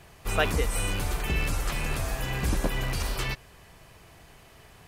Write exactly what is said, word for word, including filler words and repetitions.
It's like this.